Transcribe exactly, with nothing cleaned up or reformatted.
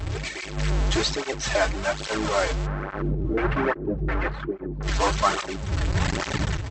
twisting its head left and right, making it open its wings before fighting.